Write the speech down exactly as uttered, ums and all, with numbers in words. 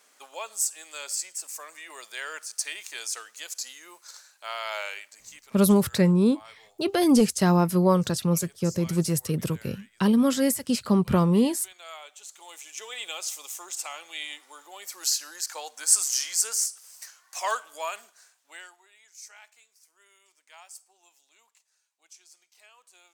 The ones in the seats in front of you are there to take as our gift to you. Rozmówczyni nie będzie chciała wyłączać muzyki o tej dwudziestej drugiej, ale może jest jakiś kompromis?